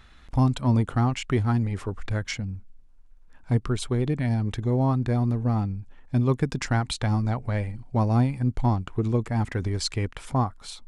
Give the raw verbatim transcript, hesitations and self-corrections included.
Pont only crouched behind me for protection. I persuaded Am to go on down the run and look at the traps down that way, while I and Pont would look after the escaped fox.